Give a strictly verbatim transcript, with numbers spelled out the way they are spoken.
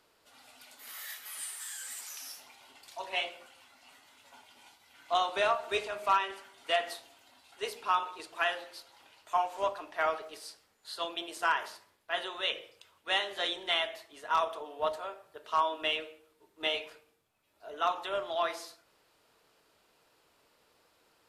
Okay. Uh, well, we can find that this pump is quite powerful compared to its so mini size. By the way, when the inlet is out of water, the pump may make a louder noise.